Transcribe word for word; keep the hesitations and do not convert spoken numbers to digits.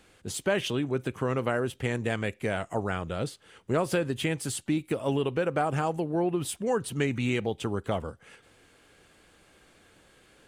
especially with the coronavirus pandemic uh, around us. We also had the chance to speak a little bit about how the world of sports may be able to recover.